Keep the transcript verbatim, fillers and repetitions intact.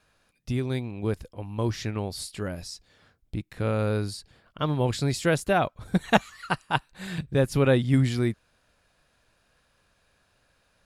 dealing with emotional stress, because I'm emotionally stressed out. That's what I usually